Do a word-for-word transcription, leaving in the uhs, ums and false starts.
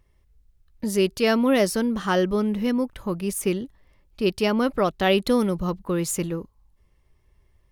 যেতিয়া মোৰ এজন ভাল বন্ধুৱে মোক ঠগিছিল তেতিয়া মই প্ৰতাৰিত অনুভৱ কৰিছিলোঁ।